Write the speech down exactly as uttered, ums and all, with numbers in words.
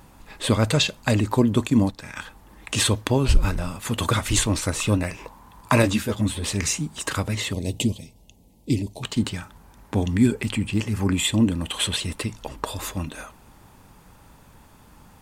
se rattache à l'école documentaire, qui s'oppose à la photographie sensationnelle. À la différence de celle-ci, il travaille sur la durée et le quotidien pour mieux étudier l'évolution de notre société en profondeur.